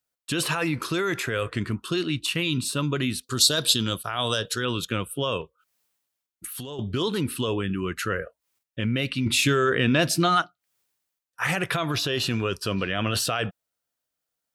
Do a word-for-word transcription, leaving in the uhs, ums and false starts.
just how you clear a trail can completely change somebody's perception of how that trail is going to flow. Flow, building flow into a trail and making sure, and that's not, I had a conversation with somebody, I'm going to side